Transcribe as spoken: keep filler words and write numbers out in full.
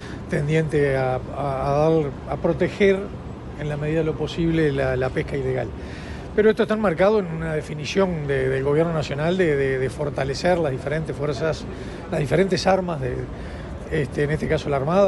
tendiente a, a, a, dar, a proteger en la medida de lo posible la, la pesca ilegal. Pero esto está enmarcado en una definición de, del Gobierno Nacional de, de, de fortalecer las diferentes fuerzas, las diferentes armas, de, este, en este caso la Armada.